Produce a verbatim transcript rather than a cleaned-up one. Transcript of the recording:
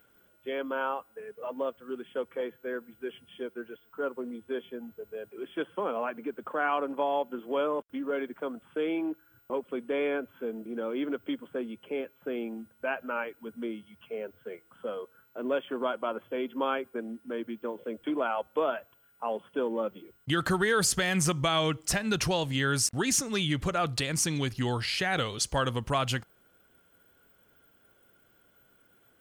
jam out. And I love to really showcase their musicianship. They're just incredible musicians, and then it's just fun. I like to get the crowd involved as well. Be ready to come and sing, hopefully dance, and, you know, even if people say you can't sing that night with me, you can sing. So unless you're right by the stage mic, then maybe don't sing too loud, but I'll still love you. Your career spans about ten to twelve years. Recently, you put out Dancing with Your Shadows, part of a project